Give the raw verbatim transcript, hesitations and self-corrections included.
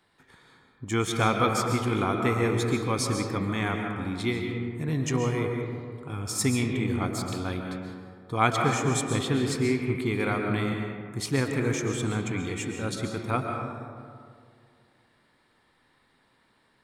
جو اسٹاربکس کی جو لاتے ہیں اس کی کاسٹ سے بھی کم میں آپ لیجئے and enjoy singing to your hearts delight. تو آج کا شو اسپیشل اس لیے کیونکہ اگر آپ نے پچھلے ہفتے کا شو سنا جو یشو داس جی پہ تھا